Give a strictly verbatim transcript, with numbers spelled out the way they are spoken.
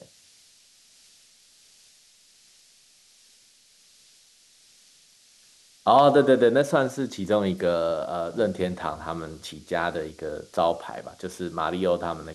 哦，对对对，那算是其中一个呃任天堂他们起家的一个招牌吧，就是马里奥他们那